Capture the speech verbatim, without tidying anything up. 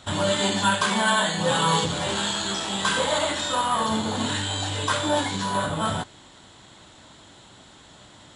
Wanna get my behind down. It's long.